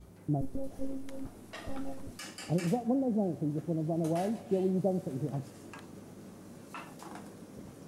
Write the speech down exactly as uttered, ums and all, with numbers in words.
Mate. And is that one of those answers you just want to run away? Yeah, when you done something like